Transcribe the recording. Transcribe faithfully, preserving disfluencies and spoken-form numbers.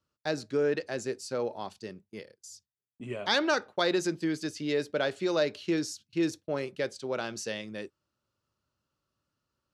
as good as it so often is. Yeah. I'm not quite as enthused as he is, but I feel like his his point gets to what I'm saying, that